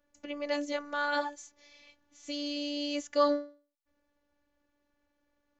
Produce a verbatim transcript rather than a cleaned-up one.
primeras llamadas. Sí, es como